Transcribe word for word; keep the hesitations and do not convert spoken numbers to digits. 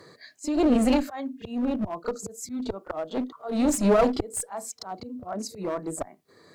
So you can easily find pre-made mockups that suit your project or use U I kits as starting points for your design.